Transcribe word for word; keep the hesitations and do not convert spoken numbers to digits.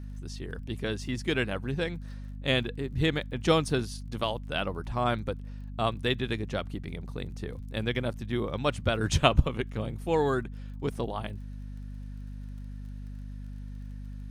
this year because he's good at everything, and it, him Jones has developed that over time, but um, they did a good job keeping him clean too, and they're going to have to do a much better job of it going forward with the line.